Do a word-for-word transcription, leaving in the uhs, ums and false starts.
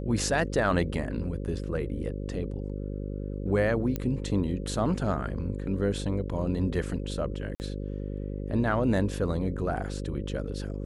We sat down again with this lady at table, where we continued some time conversing upon indifferent subjects, and now and then filling a glass to each other's health.